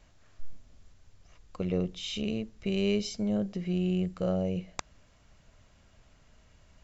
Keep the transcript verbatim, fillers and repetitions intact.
включи песню двигай